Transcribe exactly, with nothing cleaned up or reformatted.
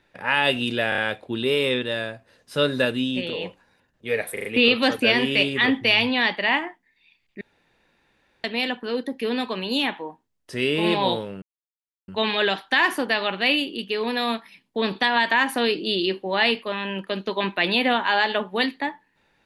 Águila, Culebra, Sí, Soldadito. Yo era feliz con sí, los pues sí, antes, soldaditos. antes, años atrás, también los productos que uno comía, pues, Sí, como, pues. como los tazos, ¿te acordáis? Y que uno juntaba tazos y, y jugáis con, con tu compañero a dar los vueltas.